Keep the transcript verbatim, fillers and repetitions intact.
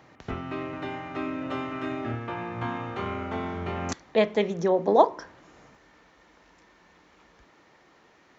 Это видеоблог.